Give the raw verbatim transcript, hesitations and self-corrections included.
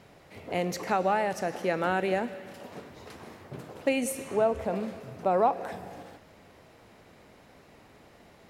and Kawaiata Kia Maria. Please welcome Baroque